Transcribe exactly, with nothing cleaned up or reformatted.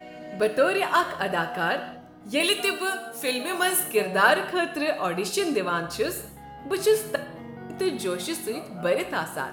بطور اکھ اداکار ییٚلہِ تہِ بہٕ فلمہِ منٛز کردارٕ خٲطرٕ آڈیشن دِوان چھُس بہٕ چھُس تہٕ جوشہٕ سۭتۍ بٔرتھ آسان۔